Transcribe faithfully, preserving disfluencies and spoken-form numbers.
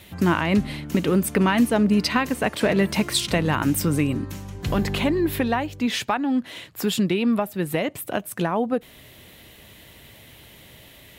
ein, mit uns gemeinsam die tagesaktuelle Textstelle anzusehen. Und kennen vielleicht die Spannung zwischen dem, was wir selbst als Glaube